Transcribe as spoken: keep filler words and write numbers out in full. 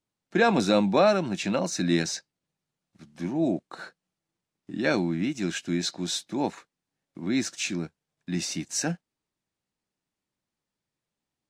Прямо за амбаром начинался лес. Вдруг я увидел, что из кустов выскочила лисица